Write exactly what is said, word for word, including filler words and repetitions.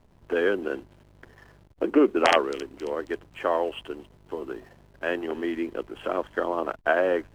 there, and then a group that I really enjoy. I get to Charleston for the annual meeting of the South Carolina Ag